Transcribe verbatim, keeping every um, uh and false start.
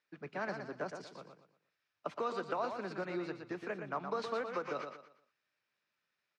mechanism that does this one. Of course, the dolphin is going to use different numbers for it, but the